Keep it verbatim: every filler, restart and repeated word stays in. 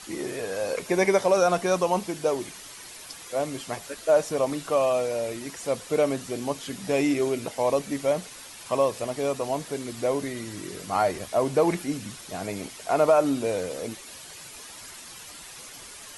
كده كده خلاص انا كده ضمنت الدوري، فاهم؟ مش محتاج بقى سيراميكا يكسب بيراميدز الماتش الجاي والحوارات دي، فاهم؟ خلاص انا كده ضمنت ان الدوري معايا او الدوري في ايدي، يعني انا بقى ال-